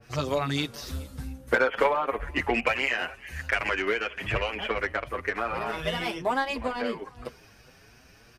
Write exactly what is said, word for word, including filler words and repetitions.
Bona nit. Pere Escobar i companyia. Carme Lloberes, Pitxalonso, Ricard Torquemada. Bona nit, bona nit.